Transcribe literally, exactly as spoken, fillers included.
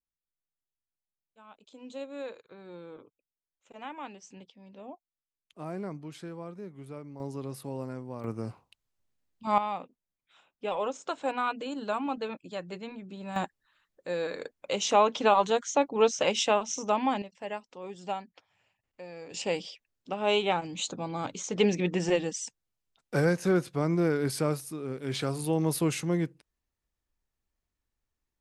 Ya ikinci evi e, Fener Mahallesi'ndeki miydi o? Aynen bu şey vardı ya, güzel bir manzarası olan ev vardı. Ha, ya orası da fena değildi ama de, ya dediğim gibi yine e, eşyalı kiralayacaksak burası eşyasızdı ama hani ferahtı, o yüzden e, şey daha iyi gelmişti bana. İstediğimiz gibi dizeriz. Evet evet, ben de eşyasız, eşyasız olması hoşuma gitti.